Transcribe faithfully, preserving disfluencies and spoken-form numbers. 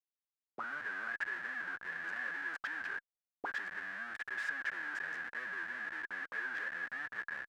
which has been used for centuries as an herbal remedy in Asia and Africa.